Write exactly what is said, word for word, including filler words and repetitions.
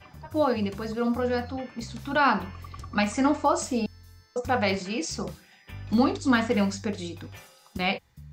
foi, depois virou um projeto estruturado. Mas se não fosse através disso, muitos mais teriam se perdido, né?